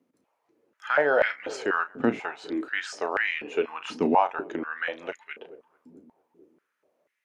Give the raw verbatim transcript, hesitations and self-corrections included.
Higher atmospheric pressures increase the range in which the water can remain liquid.